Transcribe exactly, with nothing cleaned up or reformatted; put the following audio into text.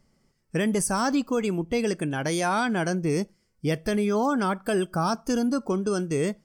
ரெண்டு சாதி கோழி முட்டைகளுக்கு நடையா நடந்து எத்தனையோ நாட்கள் காத்திருந்து கொண்டு வந்து